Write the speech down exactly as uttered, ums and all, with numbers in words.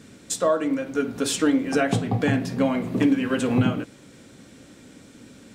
starting that the, the string is actually bent going into the original note.